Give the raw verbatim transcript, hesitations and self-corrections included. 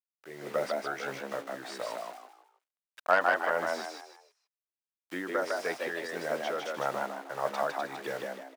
being the best version of yourself. Alright, my friends, do your best, stay curious and not judgmental, and I'll talk to you again.